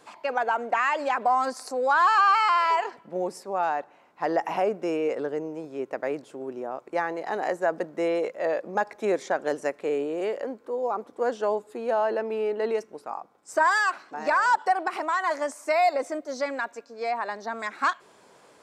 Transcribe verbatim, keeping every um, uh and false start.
احكي مدام داليا بونسوار. بونسوار. هلا هيدي الغنية تبعيت جوليا، يعني أنا إذا بدي ما كتير شغل ذكية، أنتوا عم تتوجهوا فيها لمين؟ للياس بوصعب. صح، يا بتربحي معنا غسالة، السنة الجاي بنعطيك إياها لنجمع حق.